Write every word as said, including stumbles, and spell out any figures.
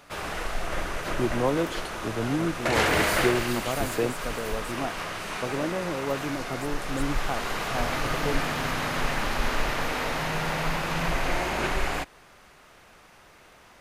He acknowledged that the new report will still reach the same. Bagaimana Wadi Mak Kabul melihat ataupun